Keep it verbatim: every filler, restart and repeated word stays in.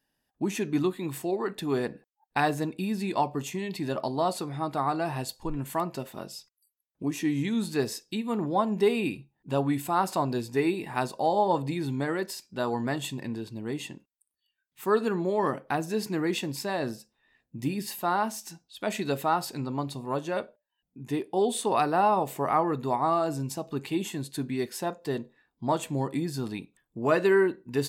we should be looking forward to it as an easy opportunity that Allah subhanahu wa ta'ala has put in front of us. We should use this. Even one day that we fast on this day has all of these merits that were mentioned in this narration. Furthermore, as this narration says, these fasts, especially the fast in the month of Rajab, they also allow for our du'as and supplications to be accepted much more easily. Whether this